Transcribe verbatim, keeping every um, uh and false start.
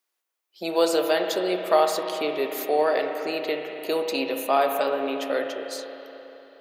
He was eventually prosecuted for and pleaded guilty to five felony charges.